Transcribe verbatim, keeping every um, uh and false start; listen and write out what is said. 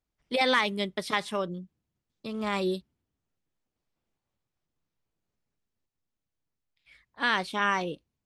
เรียรายเงินประชาชนยังไงอ่าใช่